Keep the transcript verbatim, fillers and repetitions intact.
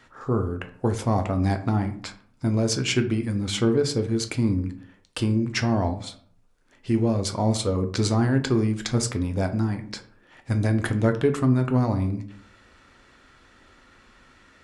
heard, or thought on that night, unless it should be in the service of his king, King Charles. He was, also, desired to leave Tuscany that night, and then conducted from the dwelling